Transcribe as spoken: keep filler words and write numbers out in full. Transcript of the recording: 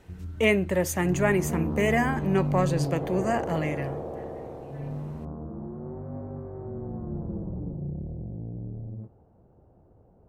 Entre Sant Joan i Sant Pere no poses batuda a l'era.